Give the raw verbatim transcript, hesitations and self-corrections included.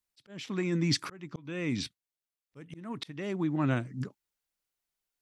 especially in these critical days. But, you know, today we want to